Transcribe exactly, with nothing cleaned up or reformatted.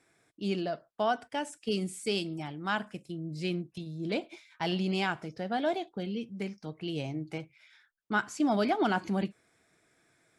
il podcast che insegna il marketing gentile, allineato ai tuoi valori e quelli del tuo cliente. Ma Simo, vogliamo un attimo ricordare